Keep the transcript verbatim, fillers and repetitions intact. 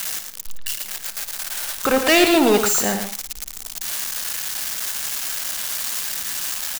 Крутые ремиксы.